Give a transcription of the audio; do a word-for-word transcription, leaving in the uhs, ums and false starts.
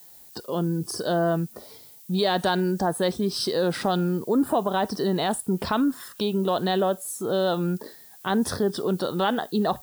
und ähm, wie er dann tatsächlich äh, schon unvorbereitet in den ersten Kampf gegen Lord Naloth ähm, antritt und dann ihn auch